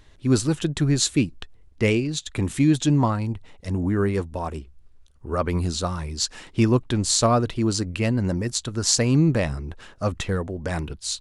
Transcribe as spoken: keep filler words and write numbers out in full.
He was lifted to his feet, dazed, confused in mind, and weary of body. Rubbing his eyes, he looked and saw that he was again in the midst of the same band of terrible bandits.